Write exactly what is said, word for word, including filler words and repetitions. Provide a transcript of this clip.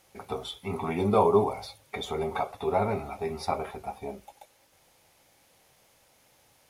Insectos, incluyendo orugas, que suelen capturar en la densa vegetación.